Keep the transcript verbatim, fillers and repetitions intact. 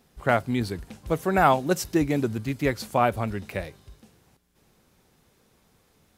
craft music, but for now, let's dig into the D T X five hundred K.